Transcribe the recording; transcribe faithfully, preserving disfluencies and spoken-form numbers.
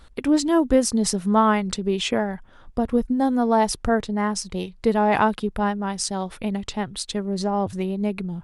It was no business of mine, to be sure, but with none the less pertinacity did I occupy myself in attempts to resolve the enigma.